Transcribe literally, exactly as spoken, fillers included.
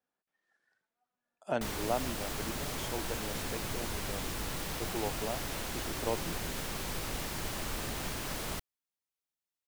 En làmina prima sol tenir aspecte homogeni, de color clar, isotròpic.